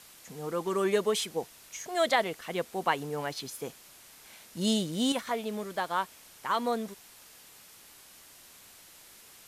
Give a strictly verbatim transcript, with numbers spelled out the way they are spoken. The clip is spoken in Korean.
충효록을 올려보시고 충효자를 가려 뽑아 임용하실세. 이 이할림으로다가 남원